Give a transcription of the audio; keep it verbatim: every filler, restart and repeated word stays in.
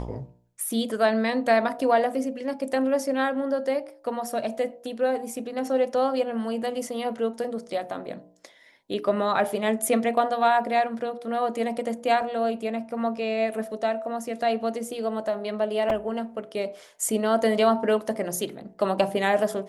Sí, totalmente. Además que igual las disciplinas que están relacionadas al mundo tech, como so- este tipo de disciplinas sobre todo, vienen muy del diseño de producto industrial también. Y como al final siempre cuando vas a crear un producto nuevo tienes que testearlo y tienes como que refutar como ciertas hipótesis y como también validar algunas porque si no tendríamos productos que no sirven. Como que al final el resultado